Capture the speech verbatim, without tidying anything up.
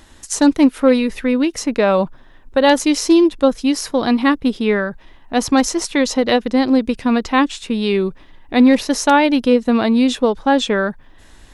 something for you three weeks ago, but as you seemed both useful and happy here, as my sisters had evidently become attached to you, and your society gave them unusual pleasure,